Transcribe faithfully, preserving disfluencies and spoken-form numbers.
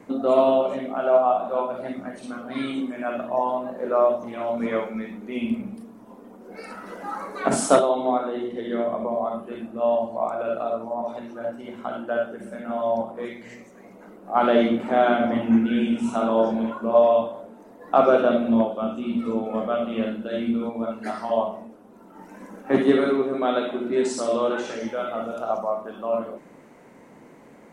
دائم على أعدائهم أجمعين من الآن إلى قيام يوم الدين. السلام عليك يا أبا عبد الله وعلى الأرواح التي حلت بفنائك. عليك مني سلام الله أبدا ما بقيت وبقي الليل والنهار. هدیه به روح ملکوتی سالار شهیدان حضرت ابا عبدالله